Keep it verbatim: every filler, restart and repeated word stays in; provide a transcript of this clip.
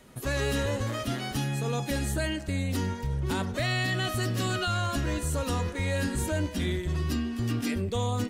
Solo pienso en ti, apenas en tu nombre y solo pienso en ti. En donde